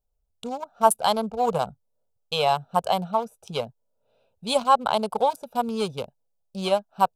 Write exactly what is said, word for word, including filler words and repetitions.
Du hast einen Bruder. Er hat ein Haustier. Wir haben eine große Familie. Ihr habt